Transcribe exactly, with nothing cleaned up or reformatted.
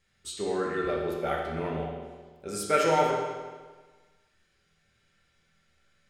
restore your levels back to normal. As a special offer,